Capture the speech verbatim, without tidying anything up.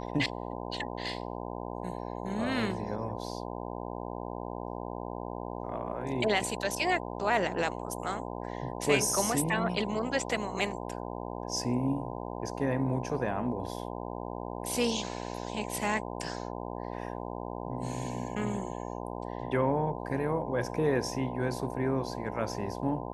Ay, Dios. Ay, En la situación actual hablamos, ¿no? O sea, en pues cómo está sí, el mundo este momento. sí. Es que hay mucho de ambos. Sí, exacto. Mm, Mm. Yo creo, es que sí, yo he sufrido sí racismo.